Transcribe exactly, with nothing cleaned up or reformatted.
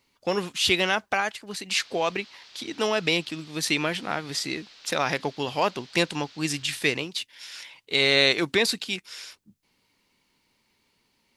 Quando chega na prática, você descobre que não é bem aquilo que você imaginava. Você, sei lá, recalcula a rota ou tenta uma coisa diferente. É, eu penso que